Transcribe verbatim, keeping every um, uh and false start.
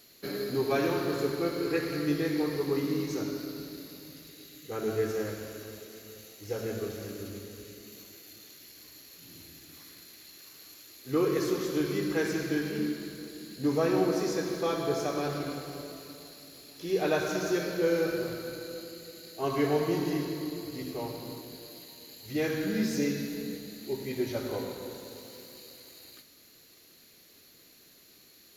Nous voyons que ce peuple récriminait contre Moïse dans le désert. Ils avaient besoin de lui. L'eau est source de vie, principe de vie. Nous voyons aussi cette femme de Samarie qui, à la sixième heure, environ midi, dit-on, vient puiser au puits de Jacob.